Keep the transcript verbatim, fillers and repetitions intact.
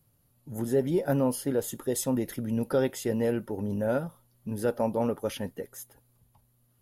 Vous aviez annoncé la suppression des tribunaux correctionnels pour mineurs, nous attendons le prochain texte.